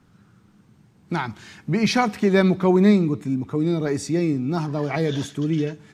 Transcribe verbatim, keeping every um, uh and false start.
نعم، بإشارتك إلى مكونين، قلت المكونين الرئيسيين، نهضة ورعاية دستورية.